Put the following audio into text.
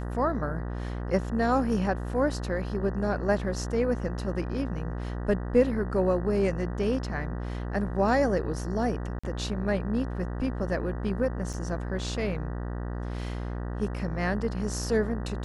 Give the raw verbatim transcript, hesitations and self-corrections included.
former. If now he had forced her, he would not let her stay with him till the evening, but bid her go away in the daytime, and while it was light, that she might meet with people that would be witnesses of her shame. He commanded his servant to